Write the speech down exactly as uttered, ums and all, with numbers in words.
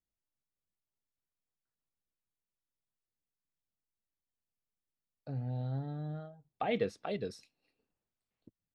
Äh, beides, beides.